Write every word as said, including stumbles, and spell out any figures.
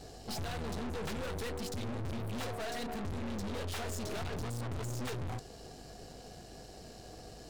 Steigen runter, höher, werd ich demotiviert, weil ein Tempo minimiert, scheißegal was noch passiert.